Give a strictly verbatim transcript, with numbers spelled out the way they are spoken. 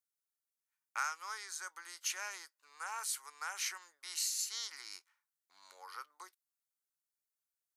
Оно изобличает нас в нашем бессилии, может быть.